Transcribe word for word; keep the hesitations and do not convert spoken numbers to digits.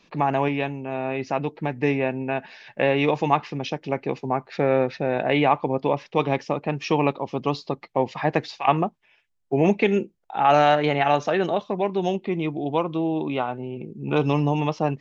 معنويا، آه، يساعدوك ماديا، آه، يقفوا معاك في مشاكلك، يقفوا معاك في في اي عقبه تقف تواجهك، سواء كان في شغلك او في دراستك او في حياتك بصفه عامه. وممكن على يعني على صعيد اخر برضو ممكن يبقوا برضو، يعني نقدر نقول ان هم مثلا